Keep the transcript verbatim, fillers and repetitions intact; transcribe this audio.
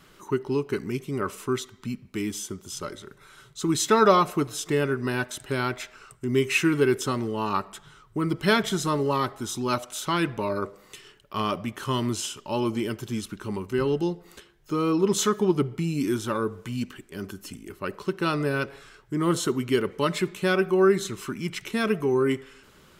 Quick look at making our first beat bass synthesizer. So we start off with the standard max patch. We make sure that it's unlocked. When the patch is unlocked, this left sidebar uh, becomes, all of the entities become available. The little circle with a B is our beep entity. If I click on that, we notice that we get a bunch of categories, and for each category,